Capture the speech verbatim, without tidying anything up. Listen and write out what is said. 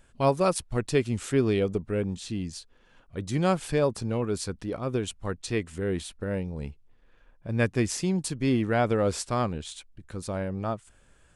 While thus partaking freely of the bread and cheese, I do not fail to notice that the others partake very sparingly, and that they seem to be rather astonished because I am not